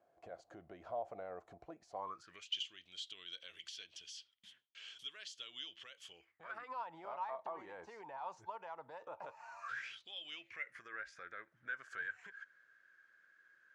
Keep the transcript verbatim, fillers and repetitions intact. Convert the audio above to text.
Cast could be half an hour of complete silence of us just reading the story that Eric sent us. The rest, though, we all prep for. Well, hang on, you uh, and I have to uh, read oh, yes. it too now. Slow down a bit. Well, we all prep for the rest, though. Don't never fear.